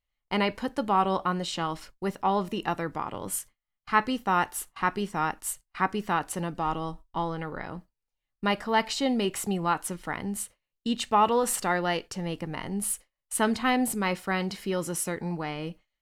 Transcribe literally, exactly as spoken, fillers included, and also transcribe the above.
and I put the bottle on the shelf with all of the other bottles. Happy thoughts, happy thoughts, happy thoughts in a bottle, all in a row. My collection makes me lots of friends. Each bottle a starlight to make amends. Sometimes my friend feels a certain way.